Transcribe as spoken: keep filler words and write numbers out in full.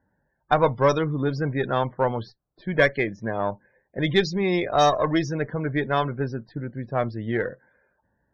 I have a brother who lives in Vietnam for almost two decades now, and he gives me uh, a reason to come to Vietnam to visit two to three times a year.